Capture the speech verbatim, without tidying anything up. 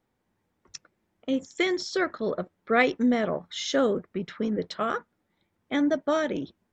A thin circle of bright metal showed between the top and the body.